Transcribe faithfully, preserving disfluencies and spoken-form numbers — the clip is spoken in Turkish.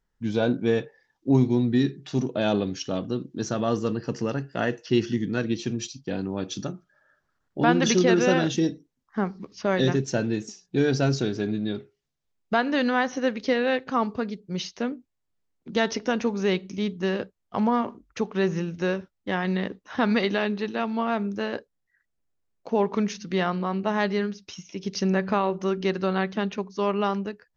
güzel ve uygun bir tur ayarlamışlardı. Mesela bazılarına katılarak gayet keyifli günler geçirmiştik yani o açıdan. Ben Onun de bir dışında mesela ben kere şey... ha, Evet, söyle. evet, sendeyiz. Yok, yok, sen söyle, seni dinliyorum. Ben de üniversitede bir kere kampa gitmiştim. Gerçekten çok zevkliydi ama çok rezildi. Yani hem eğlenceli ama hem de korkunçtu bir yandan da. Her yerimiz pislik içinde kaldı. Geri dönerken çok zorlandık.